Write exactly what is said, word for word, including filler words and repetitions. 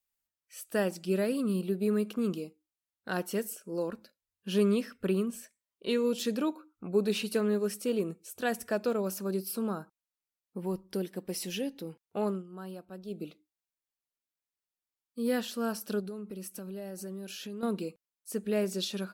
Стать героиней любимой книги. Отец – лорд, жених – принц, и лучший друг – будущий темный властелин, страсть которого сводит с ума. Вот только по сюжету он – моя погибель. Я шла с трудом, переставляя замерзшие ноги, цепляясь за шероховатые